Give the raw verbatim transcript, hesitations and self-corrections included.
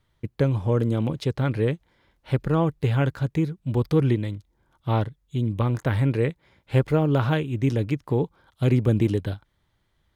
ᱢᱤᱫᱴᱟᱝ ᱦᱚᱲ ᱧᱟᱢᱚᱜ ᱪᱮᱛᱟᱱ ᱨᱮ ᱦᱮᱯᱨᱟᱣ ᱴᱮᱦᱟᱸᱰ ᱠᱷᱟᱹᱛᱤᱨ ᱵᱚᱛᱚᱨ ᱞᱤᱱᱟᱹᱧ ᱟᱨ ᱤᱧ ᱵᱟᱝ ᱛᱟᱦᱮᱱ ᱨᱮ ᱦᱮᱯᱨᱟᱣ ᱞᱟᱦᱟ ᱤᱫᱤ ᱞᱟᱹᱜᱤᱫ ᱠᱚ ᱟᱹᱨᱤᱵᱟᱸᱫᱤ ᱞᱮᱫᱟ ᱾